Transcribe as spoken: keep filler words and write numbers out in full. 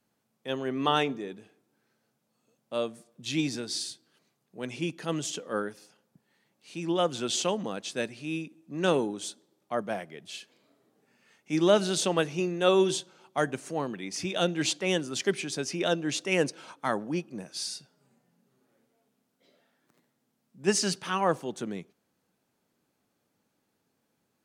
am reminded of Jesus when he comes to earth. He loves us so much that he knows our baggage. He loves us so much, he knows our deformities. He understands, the scripture says he understands our weakness. This is powerful to me.